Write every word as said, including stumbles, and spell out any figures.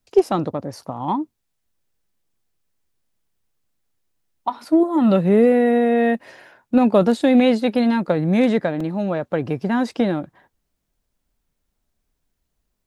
キキさんとかですか？あ、そうなんだ。へえ。なんか私のイメージ的になんかミュージカル、日本はやっぱり劇団四季の